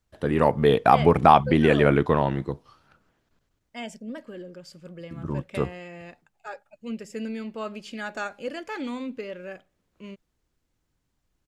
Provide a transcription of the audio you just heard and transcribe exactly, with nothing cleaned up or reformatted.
di robe Eh, abbordabili a livello quello economico. Eh, secondo me quello è il grosso problema, Brutto. perché a- appunto essendomi un po' avvicinata, in realtà non per